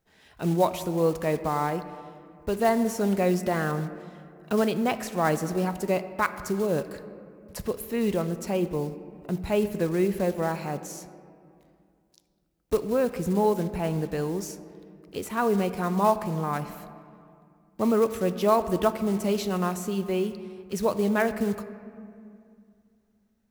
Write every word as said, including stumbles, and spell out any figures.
and watch the world go by, but then the sun goes down, and when it next rises we have to get back to work, to put food on the table and pay for the roof over our heads. But work is more than paying the bills. It's how we make our mark in life. When we're up for a job, the documentation on our C V is what the American